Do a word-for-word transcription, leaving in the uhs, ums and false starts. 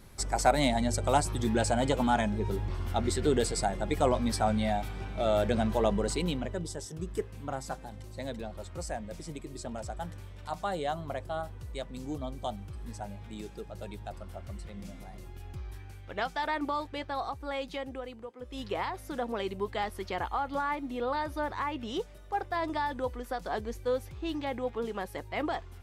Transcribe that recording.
kasarnya ya, hanya sekelas tujuh belasan aja kemarin gitu loh. Habis itu udah selesai. Tapi kalau misalnya uh, dengan kolaborasi ini mereka bisa sedikit merasakan, saya nggak bilang seratus persen, tapi sedikit bisa merasakan apa yang mereka tiap minggu nonton misalnya di YouTube atau di platform-platform streaming yang lain. Pendaftaran Bold Battle of Legends dua ribu dua puluh tiga sudah mulai dibuka secara online di Lazon I D per tanggal dua puluh satu Agustus hingga dua puluh lima September.